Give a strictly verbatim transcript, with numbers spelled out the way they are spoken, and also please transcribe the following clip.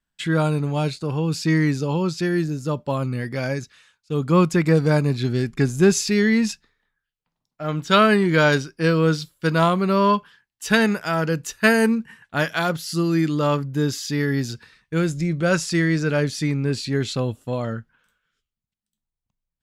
Patreon and watch the whole series. The whole series is up on there, guys. So go take advantage of it, because this series, I'm telling you guys, it was phenomenal. ten out of ten. I absolutely loved this series. It was the best series that I've seen this year so far.